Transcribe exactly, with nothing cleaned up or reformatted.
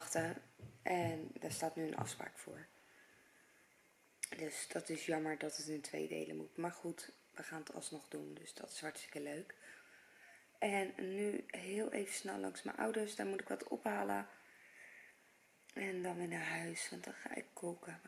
En daar staat nu een afspraak voor. Dus dat is jammer dat het in twee delen moet. Maar goed, we gaan het alsnog doen. Dus dat is hartstikke leuk. En nu heel even snel langs mijn ouders. Daar moet ik wat ophalen. En dan weer naar huis. Want dan ga ik koken. We